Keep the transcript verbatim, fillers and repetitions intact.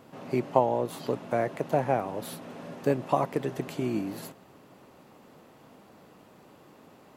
He paused, looked back at the house, then pocketed the keys.